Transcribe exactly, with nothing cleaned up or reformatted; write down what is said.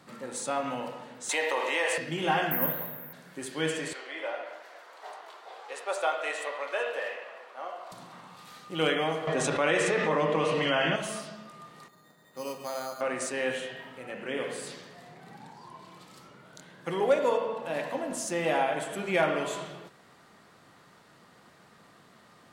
el Salmo ciento diez, mil años después de su vida, es bastante sorprendente, ¿no? Y luego desaparece por otros mil años, todo para aparecer en Hebreos. Pero luego eh, comencé a estudiar los